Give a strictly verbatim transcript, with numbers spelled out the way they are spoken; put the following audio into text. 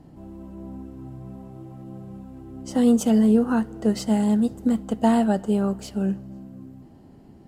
Sain selle juhatuse mitmete päevade jooksul.